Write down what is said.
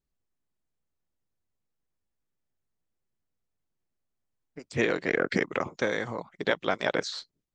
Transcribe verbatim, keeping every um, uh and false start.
Ok, ok, ok, bro. Te dejo ir a planear eso.